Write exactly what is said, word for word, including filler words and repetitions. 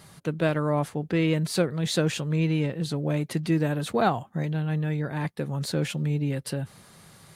the better off we'll be. And certainly social media is a way to do that as well, right? And I know you're active on social media to